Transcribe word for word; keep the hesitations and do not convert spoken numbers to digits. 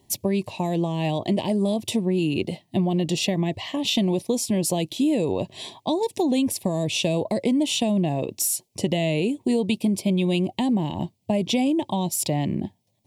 Bree Carlile, and I love to read and wanted to share my passion with listeners like you. All of the links for our show are in the show notes. Today, we will be continuing Emma by Jane Austen.